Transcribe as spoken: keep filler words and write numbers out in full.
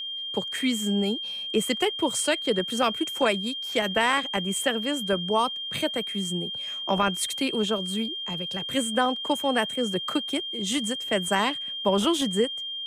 pour cuisiner. Et c'est peut-être pour ça qu'il y a de plus en plus de foyers qui adhèrent à des services de boîtes prêtes à cuisiner. On va en discuter aujourd'hui avec la présidente cofondatrice de Cookit, Judith Fetzer. Bonjour Judith.